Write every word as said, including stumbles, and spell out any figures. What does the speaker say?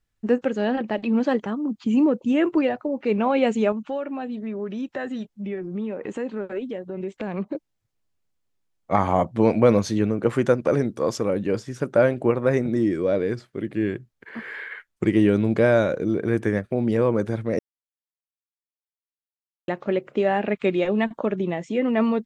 personas a saltar y uno saltaba muchísimo tiempo y era como que no, y hacían formas y figuritas y Dios mío, esas rodillas, ¿dónde están? Ajá, bu- bueno, sí, yo nunca fui tan talentoso, la- yo sí saltaba en cuerdas individuales porque, porque yo nunca le, le tenía como miedo a meterme. La colectiva requería una coordinación, una